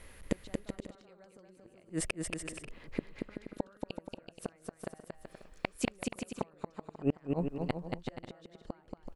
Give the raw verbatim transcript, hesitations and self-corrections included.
The gentile irresolutely is is is is I see see see